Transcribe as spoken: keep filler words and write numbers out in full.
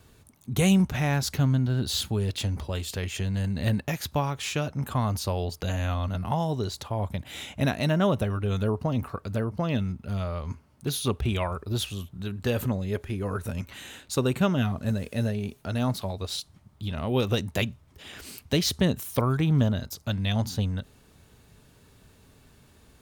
Game Pass coming to Switch and PlayStation, and, and Xbox shutting consoles down, and all this talking. And I, and I know what they were doing. They were playing. They were playing. Um, this was a P R. This was definitely a P R thing. So they come out and they and they announce all this. You know, well, they they they spent thirty minutes announcing